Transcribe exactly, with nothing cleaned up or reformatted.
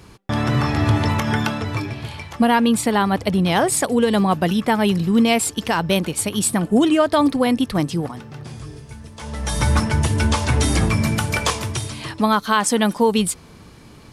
Maraming salamat, Adinel, sa ulo ng mga balita ngayong Lunes, ika-twenty-six ng Hulyo taong twenty twenty-one. Mga kaso ng COVID